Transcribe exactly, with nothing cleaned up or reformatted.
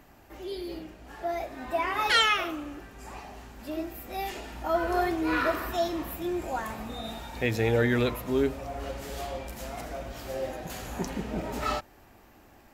But Dad and Jason are wearing the same thing one. Hey Zane, are your lips blue?